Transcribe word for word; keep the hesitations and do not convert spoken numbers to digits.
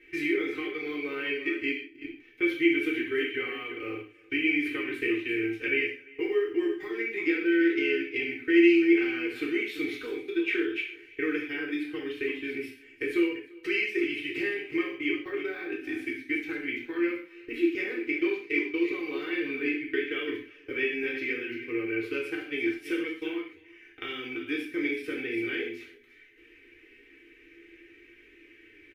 You have taught them online. It, it, it, Pastor Pete does such a great job of leading these conversations. I mean, but we're, we're partnering together in, in creating uh, some reach, some scope for the church in order to have these conversations. And so, please, if you can, come out and be a part of that. It's, it's, it's a good time to be part of. If you can, it goes it goes online, and they do a great job of, of editing that together and put on there. So that's happening at seven o'clock um, this coming Sunday night.